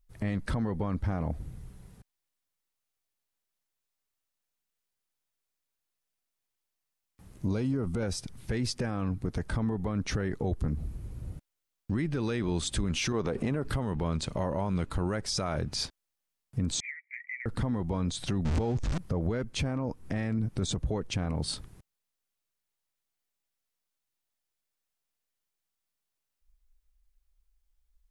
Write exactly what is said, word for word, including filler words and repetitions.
and cummerbund panel. Lay your vest face down with the cummerbund tray open. Read the labels to ensure the inner cummerbunds are on the correct sides. Insert the inner cummerbunds through both the web channel and the support channels.